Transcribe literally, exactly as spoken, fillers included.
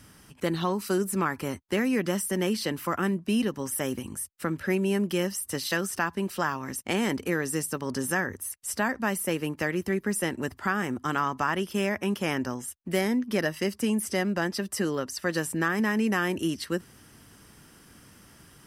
Then Whole Foods Market. They're your destination for unbeatable savings. From premium gifts to show-stopping flowers and irresistible desserts. Start by saving thirty-three percent with Prime on all body care and candles. Then get a fifteen-stem bunch of tulips for just nine ninety-nine each with